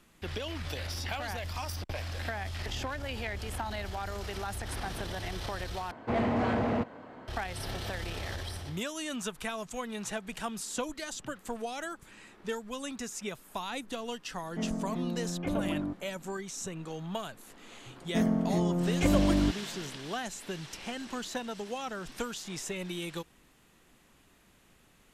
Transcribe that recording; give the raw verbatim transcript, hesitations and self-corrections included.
to build this. How Correct. Is that cost effective? Correct. Shortly here, desalinated water will be less expensive than imported water. Price for thirty years. Millions of Californians have become so desperate for water, they're willing to see a five dollar charge from this plant every single month. Yet all of this produces less than ten percent of the water thirsty San Diego